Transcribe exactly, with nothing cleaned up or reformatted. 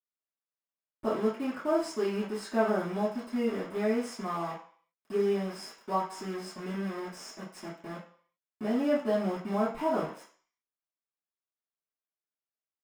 But looking closely, you discover a multitude of very small helios, phloxes, minerals, et cetera, many of them with more petals.